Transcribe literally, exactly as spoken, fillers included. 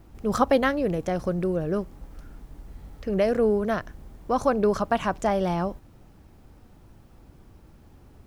หนูเข้าไปนั่งอยู่ในใจคนดูเหรอลูกถึงได้รู้น่ะว่าคนดูเขาประทับใจแล้ว